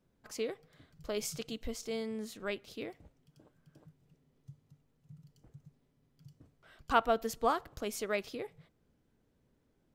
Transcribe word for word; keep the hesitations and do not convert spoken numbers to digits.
here. Place sticky pistons right here. Pop out this block, place it right here.